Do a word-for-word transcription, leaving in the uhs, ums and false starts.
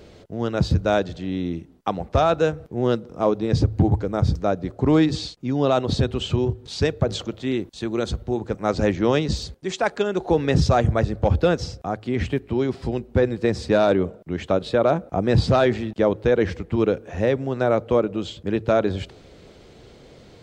uma na cidade de Amontada, uma audiência pública na cidade de Cruz e uma lá no Centro-Sul, sempre para discutir segurança pública nas regiões. Destacando como mensagens mais importantes, aqui institui o Fundo Penitenciário do Estado do Ceará, a mensagem que altera a estrutura remuneratória dos militares